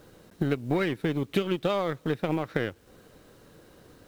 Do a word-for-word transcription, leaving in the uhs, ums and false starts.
Le bois il fait du turlutage pour les faire marcher.